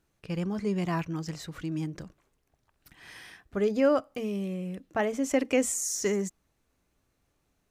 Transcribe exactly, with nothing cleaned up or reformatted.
Queremos liberarnos del sufrimiento. Por ello, eh, parece ser que es, es